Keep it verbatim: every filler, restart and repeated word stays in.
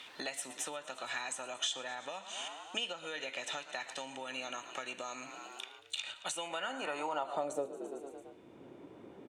Lecuccoltak a házalak sorába, míg a hölgyeket hagyták tombolni a nappaliban. Azonban annyira jónak hangzott